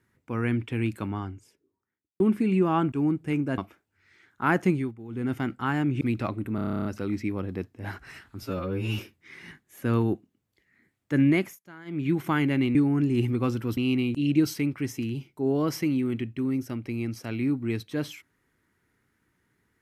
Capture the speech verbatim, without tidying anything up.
peremptory commands. Don't feel you are, don't think that. I think you're bold enough, and I am me talking to myself. You see what I did there? I'm sorry. So, the next time you find an issue only because it was an idiosyncrasy coercing you into doing something insalubrious, just